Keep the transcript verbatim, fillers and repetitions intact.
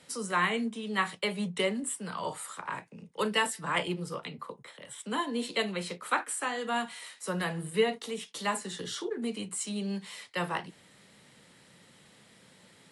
zu sein, die nach Evidenzen auch fragen. Und das war eben so ein Kongress, ne? Nicht irgendwelche Quacksalber, sondern wirklich klassische Schulmedizin. Da war die